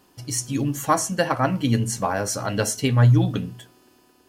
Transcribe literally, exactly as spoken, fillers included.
ist die umfassende Herangehensweise an das Thema Jugend.